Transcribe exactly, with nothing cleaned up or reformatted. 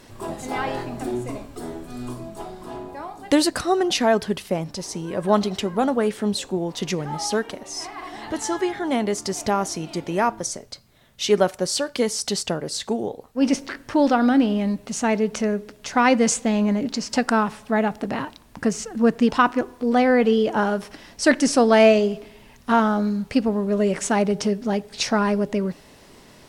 And now you can come sitting. There's a common childhood fantasy of wanting to run away from school to join the circus. But Sylvia Hernandez de Stasi did the opposite. She left the circus to start a school. We just pooled our money and decided to try this thing, and it just took off right off the bat. Because with the popularity of Cirque du Soleil, um, people were really excited to like try what they were.